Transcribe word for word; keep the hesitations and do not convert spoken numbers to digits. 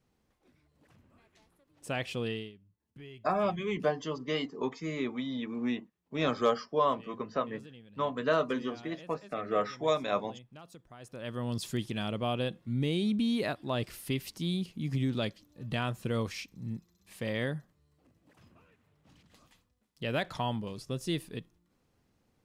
C'est actually big. Ah, mais oui, Baldur's Gate, ok, oui, oui, oui. Oui, un jeu à choix, un peu comme ça, mais non, mais là, Baldur's Gate, je crois que c'est un jeu à choix, mais avant. Not surprised that everyone's freaking out about it. Maybe at like fifty, you could do like down throw fair. Yeah, that combos. Let's see if it